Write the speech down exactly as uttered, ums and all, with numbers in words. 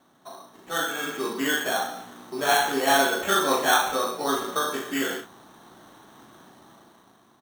turned it into a beer tap. We've actually added a turbo tap so it pours a perfect beer.